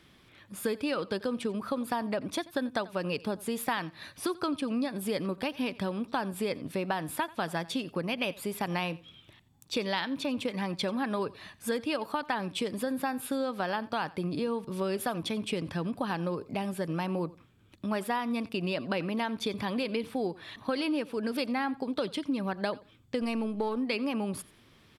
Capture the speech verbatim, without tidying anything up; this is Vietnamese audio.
Giới thiệu tới công chúng không gian đậm chất dân tộc và nghệ thuật di sản, giúp công chúng nhận diện một cách hệ thống toàn diện về bản sắc và giá trị của nét đẹp di sản này. Triển lãm tranh truyện hàng trống Hà Nội giới thiệu kho tàng truyện dân gian xưa và lan tỏa tình yêu với dòng tranh truyền thống của Hà Nội đang dần mai một. Ngoài ra, nhân kỷ niệm bảy mươi năm chiến thắng Điện Biên Phủ, Hội Liên hiệp Phụ nữ Việt Nam cũng tổ chức nhiều hoạt động từ ngày mùng bốn đến ngày mùng